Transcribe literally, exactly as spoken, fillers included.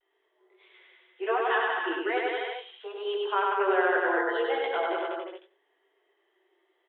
You don't have to be rich, skinny, popular, or even a